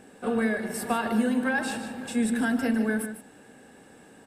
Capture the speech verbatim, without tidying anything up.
Aware spot healing brush, choose content aware.